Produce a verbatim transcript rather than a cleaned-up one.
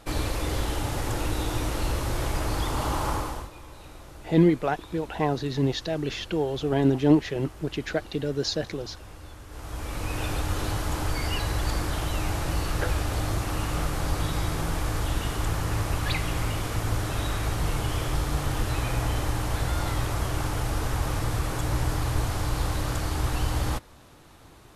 Henry Black built houses and established stores around the junction, which attracted other settlers.